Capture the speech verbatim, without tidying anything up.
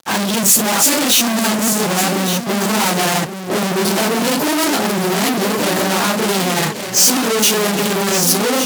Агентство оценочного обслуживания Уграда будет опубликовано онлайн до пятого апреля. Срочно перевод